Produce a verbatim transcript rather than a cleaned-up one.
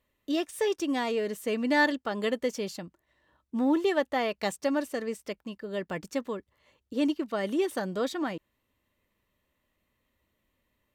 Exciting ആയ ഒരു സെമിനാറിൽ പങ്കെടുത്ത ശേഷം മൂല്യവത്തായ കസ്റ്റമർ സർവീസ് ടെക്നിക്കുകൾ പഠിച്ചപ്പോൾ എനിക്ക് വലിയ സന്തോഷമായി.